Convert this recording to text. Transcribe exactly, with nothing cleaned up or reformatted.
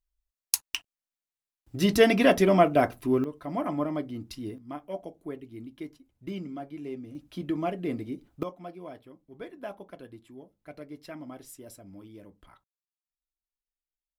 Ji te nigi ratiro mar dak thuolo kamoro amora ma gintie ma ok okwedgi nikech din ma gileme, kido mar dendgi, dhok ma giwacho, obed dhako kata dichwo, kata gi chama mar siasa moyiero pako.